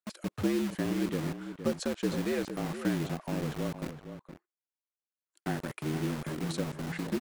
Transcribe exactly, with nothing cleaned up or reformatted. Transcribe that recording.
a plain family dinner, but such as it is, our friends are always welcome. I reckon you know that yourself, Marshall.